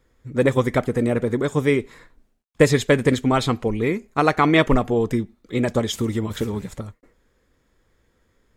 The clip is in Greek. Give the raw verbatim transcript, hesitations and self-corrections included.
Δεν έχω δει κάποια ταινία, ρε παιδί μου. Έχω δει τέσσερις πέντε ταινίες που μου άρεσαν πολύ, αλλά καμία που να πω ότι είναι το αριστούργημα, ξέρω εγώ κι αυτά.